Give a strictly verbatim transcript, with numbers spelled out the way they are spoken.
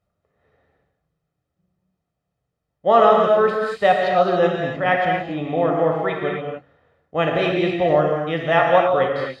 One of the first steps, other than contractions being more and more frequent when a baby is born, is that what breaks?